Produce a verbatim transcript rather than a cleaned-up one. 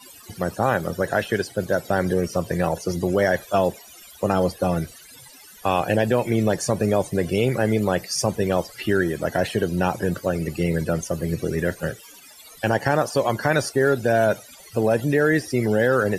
with my time. I was like, I should have spent that time doing something else. This is the way I felt when I was done. Uh, and I don't mean like something else in the game. I mean like something else, period. Like I should have not been playing the game and done something completely different. And I kind of, so I'm kind of scared that the legendaries seem rare and it